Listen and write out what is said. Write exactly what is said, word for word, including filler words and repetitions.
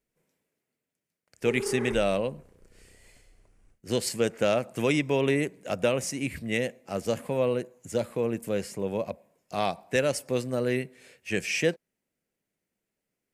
ktorých si mi dal zo sveta, tvoji boli a dal si ich mne a zachovali, zachovali tvoje slovo a, a teraz poznali, že všetko